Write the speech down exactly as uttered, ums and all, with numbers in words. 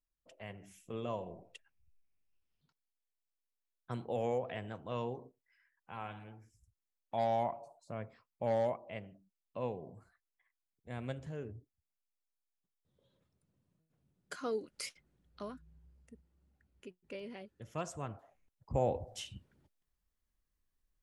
and float. Um, or and um, o, um, or sorry, or and o. Uh, Minh Thư. Coat. Oh, cái, cái, cái the first one, coat.